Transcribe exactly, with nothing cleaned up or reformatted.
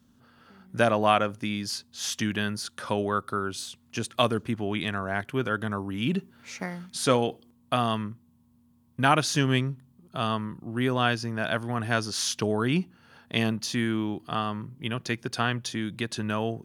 that a lot of these students, coworkers, just other people we interact with are going to read. Sure. So, um, not assuming, um, realizing that everyone has a story, and to, um, you know, take the time to get to know